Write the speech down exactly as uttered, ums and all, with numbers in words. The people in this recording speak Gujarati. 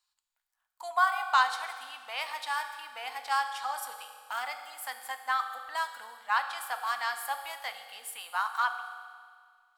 કુમારે પાછળથી બે હજારથી બે હજાર છ સુધી ભારતની સંસદના ઉપલા ગૃહ રાજ્યસભાના સભ્ય તરીકે સેવા આપી.